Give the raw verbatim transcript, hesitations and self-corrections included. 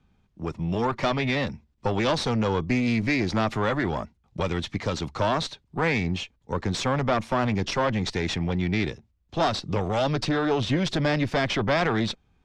with more coming in. But we also know a B E V is not for everyone, whether it's because of cost, range, or concern about finding a charging station when you need it. Plus, the raw materials used to manufacture batteries